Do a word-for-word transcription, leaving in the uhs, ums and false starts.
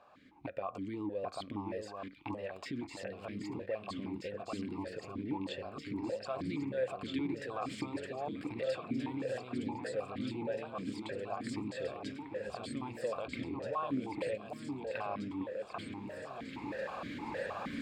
about the real world spies and the activities and events that went on in its military activities. So I didn't even know if I could do it until that first one. It took many, many weeks or many, many months to relax into it. So I thought, okay, why would it? Um,